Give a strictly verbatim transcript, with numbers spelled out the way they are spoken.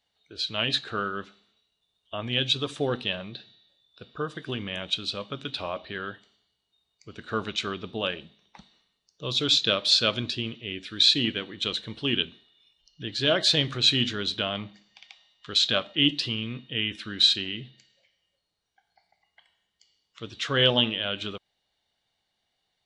this nice curve on the edge of the fork end that perfectly matches up at the top here with the curvature of the blade. Those are steps seventeen A through C that we just completed. The exact same procedure is done for step eighteen A through C for the trailing edge of the